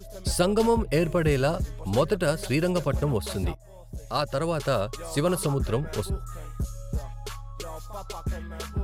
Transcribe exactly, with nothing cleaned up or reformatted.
సంగమం ఏర్పడేలా మొదట శ్రీరంగపట్నం వస్తుంది, ఆ తర్వాత శివనసముద్రం వస్తుంది.